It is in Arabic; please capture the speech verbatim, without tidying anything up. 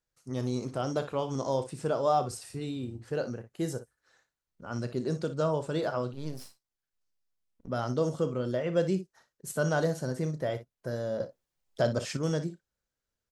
يعني انت عندك رغم ان اه في فرق واقعة، بس في فرق مركزة. عندك الانتر ده هو فريق عواجيز، بقى عندهم خبرة اللعيبة دي. استنى عليها سنتين بتاعت آه، بتاعت برشلونة دي.